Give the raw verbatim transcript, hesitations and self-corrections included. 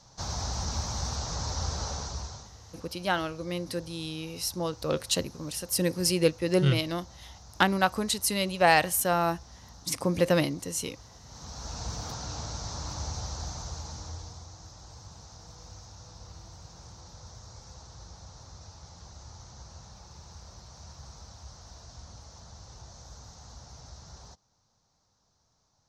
Il quotidiano, argomento di small talk, cioè di conversazione così del più e del mm. meno, hanno una concezione diversa completamente, sì.